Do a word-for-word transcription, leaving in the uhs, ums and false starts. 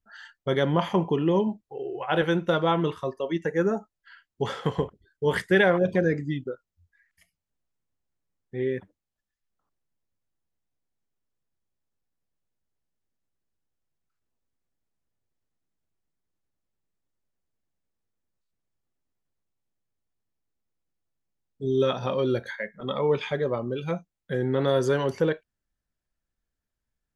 بجمعهم كلهم، وعارف انت بعمل خلطبيطه كده و- واخترع مكنه جديده. ايه؟ لا، هقول لك حاجه. انا اول حاجه بعملها ان انا زي ما قلت لك.